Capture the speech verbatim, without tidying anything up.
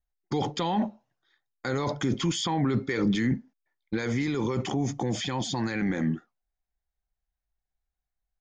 Pourtant, alors que tout semble perdu, la ville retrouve confiance en elle-même.